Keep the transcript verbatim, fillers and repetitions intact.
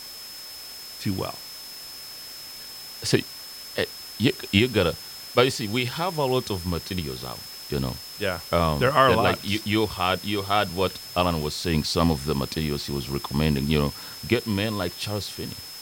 too well. So uh, you you gotta, but you see, we have a lot of materials out. You know. Yeah. Um, there are a lot. Like you, you had you had what Alan was saying. Some of the materials he was recommending. You know, get men like Charles Finney.